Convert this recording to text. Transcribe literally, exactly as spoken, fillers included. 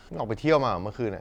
ออกไปเที่ยวมาเมื่อคืน